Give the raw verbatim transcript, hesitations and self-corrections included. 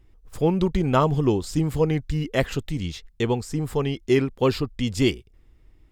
phone দুটির নাম হল সিম্ফনি টি একশো তিরিশ এবং সিম্ফনি এল পঁয়ষট্টি জে